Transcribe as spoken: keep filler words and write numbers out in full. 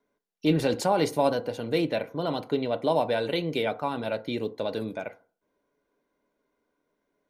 Ilmselt saalist vaadates on veider, mõlemad kõnnivad lava peal ringi ja kaamera tiirutavad ümber.